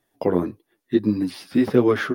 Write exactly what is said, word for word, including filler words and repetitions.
i d-nezdin tawacult.